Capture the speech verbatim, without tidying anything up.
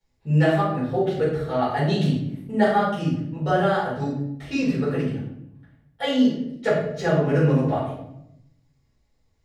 ꯅꯍꯥꯛꯅ ꯍꯧꯈꯤꯕ ꯊꯥ ꯑꯅꯤꯒꯤ ꯅꯍꯥꯛꯀꯤ ꯚꯔꯥ ꯑꯗꯨ ꯊꯤꯗ꯭ꯔꯤꯕ ꯀꯔꯤꯒꯤꯅꯣ? ꯑꯩ ꯆꯞ ꯆꯥꯕ ꯃꯔꯝ ꯑꯃ ꯄꯥꯝꯃꯤ꯫